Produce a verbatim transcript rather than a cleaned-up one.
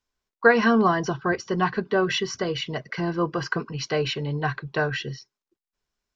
Greyhound Lines operates the Nacogdoches station at the Kerrville Bus Company station in Nacogdoches.